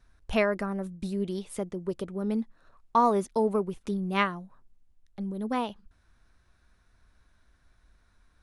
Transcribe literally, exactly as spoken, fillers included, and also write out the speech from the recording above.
"Paragon of beauty," said the wicked woman, "all is over with thee now," and went away.